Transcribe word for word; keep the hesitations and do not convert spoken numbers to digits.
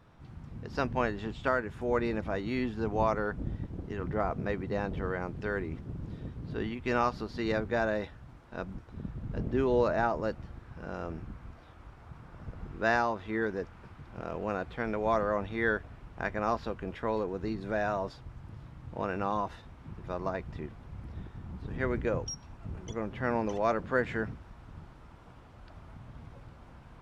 At some point it should start at forty, and if I use the water, it'll drop maybe down to around thirty. So you can also see I've got a, a, a dual outlet um, valve here that uh, when I turn the water on here, I can also control it with these valves on and off if I'd like to. So here we go. We're going to turn on the water pressure.